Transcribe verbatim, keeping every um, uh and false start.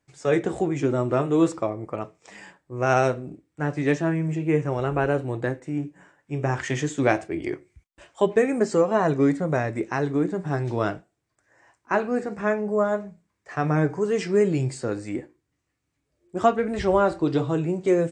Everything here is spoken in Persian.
سایت خوبی شدم، دارم درست کار میکنم و نتیجهش هم این میشه که احتمالاً بعد از مدتی این بخشش صورت بگیره. خب بریم به سراغ الگوریتم بعدی، الگوریتم پنگوئن. الگوریتم پنگوئن تمرکزش روی لینک سازیه. میخواد ببینه شما از کجاها لینک گرفت